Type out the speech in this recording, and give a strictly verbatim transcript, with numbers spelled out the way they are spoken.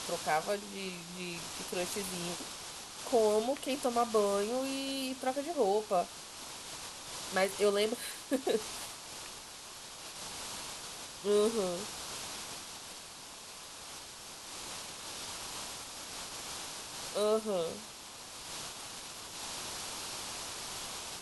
trocava de, de, de crushzinho, como quem toma banho e troca de roupa. Mas eu lembro... Uhum. Uhum.